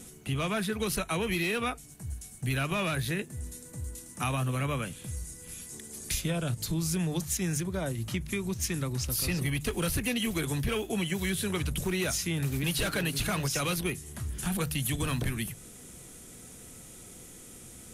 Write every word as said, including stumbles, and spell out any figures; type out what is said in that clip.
bibabaje rwose abo bireba birababaje abantu barababaye Tiara tuzi mu butsinzi bwayo ikipe yo gutsinda gusa kazo sindwe bite urasebye n'igihugu ariko umupira wo mu gihugu yusindwa bitatu kuriya sindwe bini cyakane kikango cyabazwe havuga ati igihugu na mupira uriyo